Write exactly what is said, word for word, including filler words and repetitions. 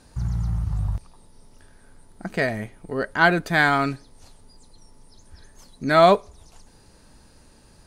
Okay, we're out of town. Nope.